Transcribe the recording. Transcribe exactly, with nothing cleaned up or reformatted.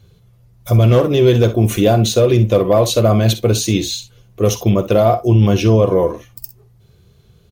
A menor nivell de confiança l'interval serà més precís, però es cometrà un major error.